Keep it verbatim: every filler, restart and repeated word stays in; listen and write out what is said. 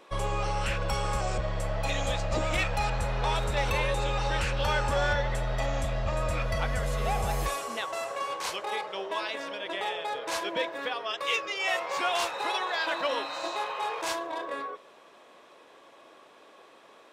It was tipped off the hands of Chris Larberg. I've never seen anything like this. No. Looking to Wiseman again. The big fella in the end zone for the Radicals.